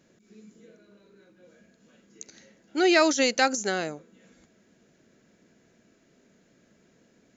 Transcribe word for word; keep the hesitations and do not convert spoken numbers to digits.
ну я уже и так знаю